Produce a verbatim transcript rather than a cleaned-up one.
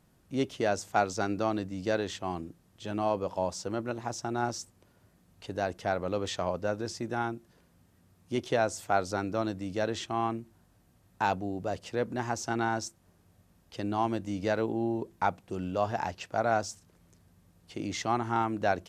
یکی از فرزندان دیگرشان جناب قاسم ابن الحسن است که در کربلا به شهادت رسیدند. یکی از فرزندان دیگرشان ابوبکر ابن حسن است که نام دیگر او عبدالله اکبر است که ایشان هم در